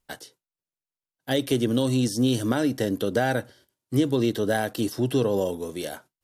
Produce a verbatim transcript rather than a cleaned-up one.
Aj keď mnohí z nich mali tento dar, neboli to dáki futurológovia.